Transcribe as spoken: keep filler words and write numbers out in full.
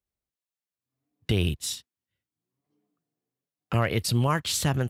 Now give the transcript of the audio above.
dates. All right, it's March seventh